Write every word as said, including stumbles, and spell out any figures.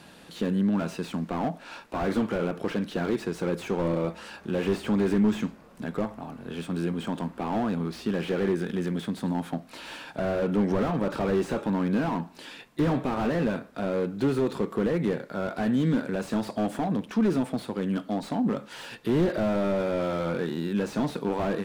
qui animons la session parent. Par exemple, la prochaine qui arrive, ça, ça va être sur euh, la gestion des émotions. D'accord ? Alors, la gestion des émotions en tant que parent et aussi la gérer les, les émotions de son enfant. Euh, donc voilà, on va travailler ça pendant une heure. Et en parallèle, euh, deux autres collègues euh, animent la séance enfant. Donc tous les enfants sont réunis ensemble et, euh, et la séance aura